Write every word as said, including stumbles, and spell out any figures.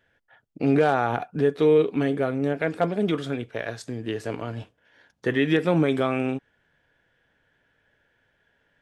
Enggak, dia tuh megangnya kan kami kan jurusan I P S nih di S M A nih. Jadi dia tuh megang